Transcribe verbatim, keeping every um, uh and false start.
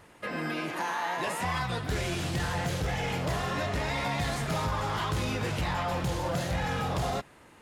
Let's have a great night on the dance floor. I'll be the cowboy.